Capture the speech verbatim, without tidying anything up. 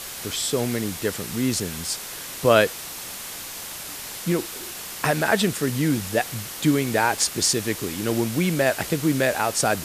for so many different reasons. But, you know, I imagine for you that doing that specifically, you know, when we met, I think we met outside